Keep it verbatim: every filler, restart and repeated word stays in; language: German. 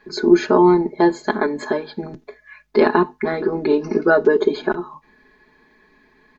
Zuschauern erste Anzeichen der Abneigung gegenüber Bötticher auf.